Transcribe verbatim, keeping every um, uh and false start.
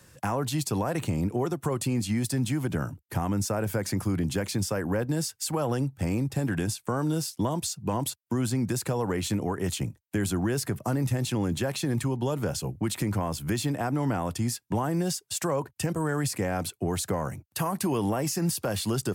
Allergies to lidocaine or the proteins used in Juvederm. Common side effects include injection site redness, swelling, pain, tenderness, firmness, lumps, bumps, bruising, discoloration, or itching. There's a risk of unintentional injection into a blood vessel, which can cause vision abnormalities, blindness, stroke, temporary scabs, or scarring. Talk to a licensed specialist of